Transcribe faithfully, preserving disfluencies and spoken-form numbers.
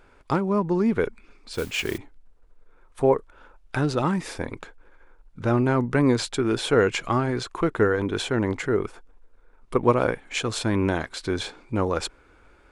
"I well believe it," said she, "for, as I think, thou now bringest to the search eyes quicker in discerning truth. But what I shall say next is no less.